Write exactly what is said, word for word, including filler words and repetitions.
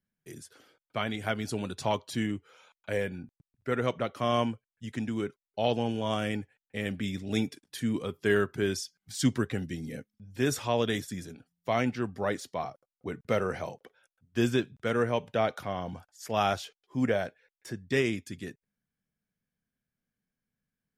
is finding, having someone to talk to. And better help dot com, you can do it all online and be linked to a therapist. Super convenient. This holiday season, find your bright spot with BetterHelp. Visit betterhelp.com slash who dat today to get